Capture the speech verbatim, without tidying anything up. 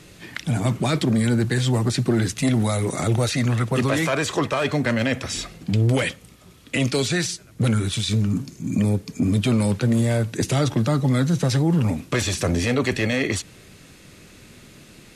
Ganaba cuatro millones de pesos o algo así por el estilo, o algo, algo así, no recuerdo. Y para bien. Estar escoltada y con camionetas. Bueno, entonces, bueno, eso sí, no, yo no tenía, ¿estaba escoltada con camionetas? ¿Estás seguro o no? Pues están diciendo que tiene...